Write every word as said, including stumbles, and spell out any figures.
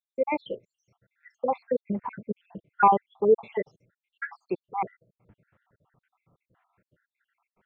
pleasures, especially in companies like delicious plastic bags.